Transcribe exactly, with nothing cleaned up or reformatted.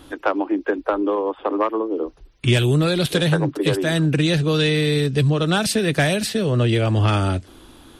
estamos intentando salvarlo, pero... ¿Y alguno de los tres está en riesgo de desmoronarse, de caerse, o no llegamos a